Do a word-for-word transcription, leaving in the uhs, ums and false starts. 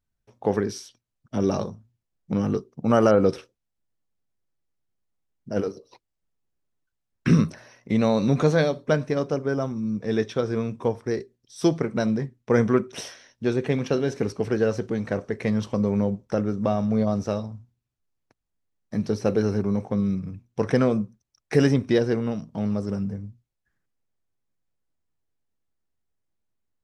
cofres al lado, uno al, otro- uno al lado del otro, de los dos. Y no, nunca se había planteado tal vez la- el hecho de hacer un cofre súper grande. Por ejemplo, yo sé que hay muchas veces que los cofres ya se pueden quedar pequeños cuando uno tal vez va muy avanzado. Entonces tal vez hacer uno con... ¿Por qué no? ¿Qué les impide hacer uno aún más grande?